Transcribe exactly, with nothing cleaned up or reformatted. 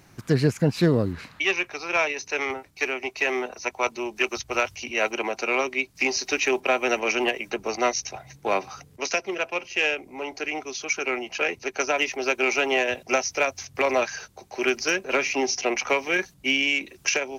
To się skończyło już. Jerzy Kozura, jestem kierownikiem Zakładu Biogospodarki i Agrometeorologii w Instytucie Uprawy, Nawożenia i Gleboznawstwa w Puławach. W ostatnim raporcie monitoringu suszy rolniczej wykazaliśmy zagrożenie dla strat w plonach kukurydzy, roślin strączkowych i krzewów